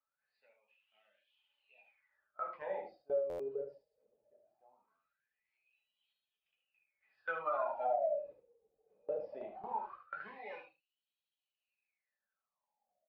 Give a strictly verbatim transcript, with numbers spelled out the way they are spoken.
So, all right. Yeah. Okay, so let's, let's get this going. So, uh, uh, let's see. Who, who are,